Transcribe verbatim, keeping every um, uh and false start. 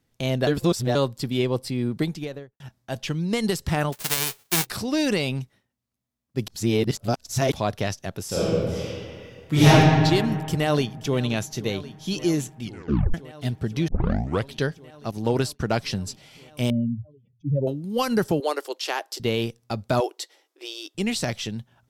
And they're so thrilled to be able to bring together a tremendous panel today, including the podcast episode. We have Jim Kennelly joining us today. He is the owner and producer director of Lotus Productions. And we have a wonderful, wonderful chat today about the intersection